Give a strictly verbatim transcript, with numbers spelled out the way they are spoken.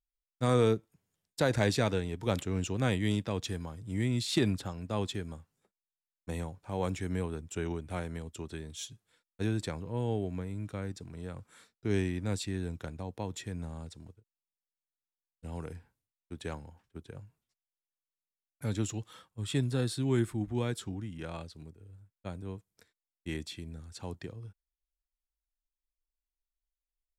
那在台下的人也不敢追问说，那你愿意道歉吗？你愿意现场道歉吗？没有，他完全没有人追问，他也没有做这件事。他就是讲说，哦，我们应该怎么样对那些人感到抱歉啊，怎么的。然后嘞，就这样哦，就这样。那就说，哦，现在是卫福部来处理啊，什么的，反正就撇清啊，超屌的。